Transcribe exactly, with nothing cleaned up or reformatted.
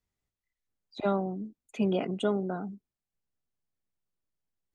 就挺严重的。